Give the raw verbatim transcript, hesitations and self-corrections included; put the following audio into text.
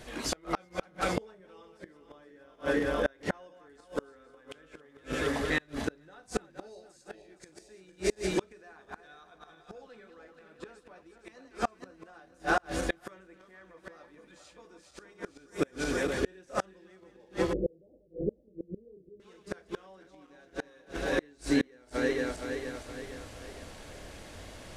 So I'm, I'm, I'm pulling it onto my, uh, my uh, calipers for uh, my measuring, and the nuts and bolts, as you can see, look at that. Uh, I'm holding it right now just by the end of the nut in front of the camera flap. You have to show the strength of this thing. It is unbelievable. Technology that uh, is the uh, uh, uh, uh,